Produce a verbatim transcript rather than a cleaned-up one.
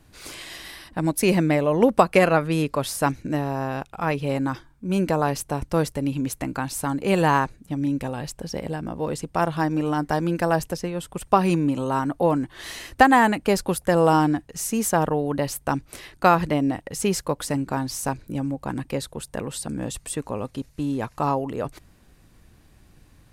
Mutta siihen meillä on lupa kerran viikossa ää, aiheena, minkälaista toisten ihmisten kanssa on elää ja minkälaista se elämä voisi parhaimmillaan tai minkälaista se joskus pahimmillaan on. Tänään keskustellaan sisaruudesta kahden siskoksen kanssa ja mukana keskustelussa myös psykologi Pia Kaulio.